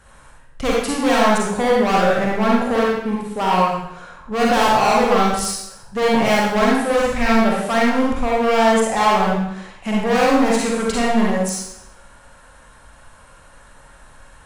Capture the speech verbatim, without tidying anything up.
Take two gallons of cold water and one quart wheat flour. Rub out all the lumps, then add one-fourth pound of finely pulverized alum and boil the mixture for ten minutes.